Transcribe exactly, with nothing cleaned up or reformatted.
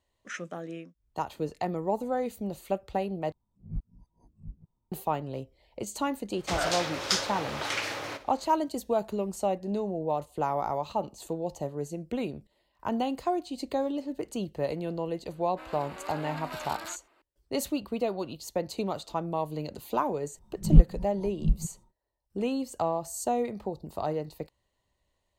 social value. That was Emma Rotherow from the Floodplain Med. And finally, it's time for details of our weekly challenge. Our challenges work alongside the normal Wildflower Hour hunts for whatever is in bloom, and they encourage you to go a little bit deeper in your knowledge of wild plants and their habitats. This week we don't want you to spend too much time marvelling at the flowers, but to look at their leaves. Leaves are so important for identification.